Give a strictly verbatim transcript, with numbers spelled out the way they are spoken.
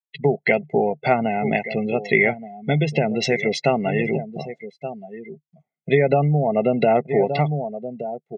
bokad på Pan Am etthundratre men bestämde sig för att stanna i Europa. Redan månaden därpå, Redan månaden därpå